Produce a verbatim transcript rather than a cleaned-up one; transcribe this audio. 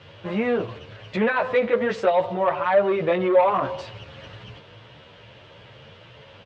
you. Do not think of yourself more highly than you ought.